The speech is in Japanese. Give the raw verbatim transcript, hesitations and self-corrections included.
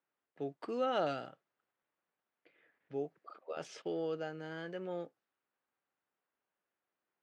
僕は僕はそうだな、でも